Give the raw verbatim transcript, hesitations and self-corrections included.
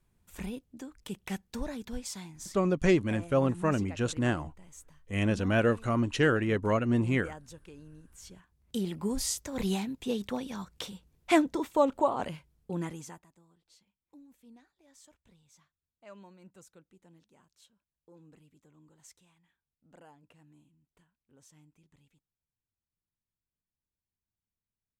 It's on the pavement and fell in front of me just now. And as a matter of common charity, I brought him in here. Il gusto riempie I tuoi occhi. È un tuffo al cuore. Una risata dolce. Un finale a sorpresa. È un momento scolpito nel ghiaccio. Un brivido lungo la schiena. Branca menta. Lo senti il brivido?